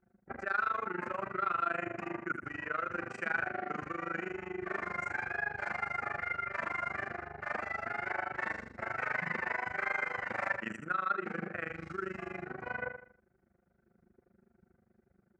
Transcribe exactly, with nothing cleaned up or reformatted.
Doubters, alright, because we are the chat who believes. He's not even angry.